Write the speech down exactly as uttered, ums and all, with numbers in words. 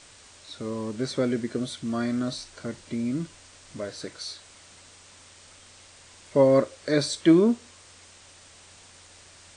So this value becomes minus thirteen by six. For S two,